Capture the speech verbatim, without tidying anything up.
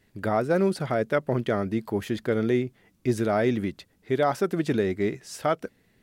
Gaza ਨੂੰ ਸਹਾਇਤਾ ਪਹੁੰਚਾਉਣ ਦੀ ਕੋਸ਼ਿਸ਼ ਕਰਨ ਲਈ ਇਜ਼ਰਾਈਲ ਵਿੱਚ ਹਿਰਾਸਤ ਵਿੱਚ ਲਏ ਗਏ ਸੱਤ